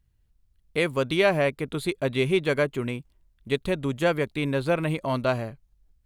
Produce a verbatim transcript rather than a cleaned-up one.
ਇਹ ਵਧੀਆ ਹੈ ਕਿ ਤੁਸੀਂ ਅਜਿਹੀ ਜਗ੍ਹਾ ਚੁਣੀ ਜਿੱਥੇ ਦੂਜਾ ਵਿਅਕਤੀ ਨਜ਼ਰ ਨਹੀਂ ਆਉਂਦਾ ਹੈ।